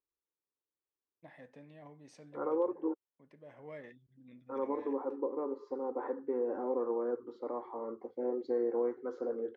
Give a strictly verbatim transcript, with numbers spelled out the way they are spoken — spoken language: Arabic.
ناحية تانية هو بيسلي أنا وقته برضو وتبقى هواية يعني من ضمن أنا برضو الهوايات. بحب أقرأ، بس أنا بحب أقرأ روايات بصراحة، أنت فاهم، زي رواية مثلا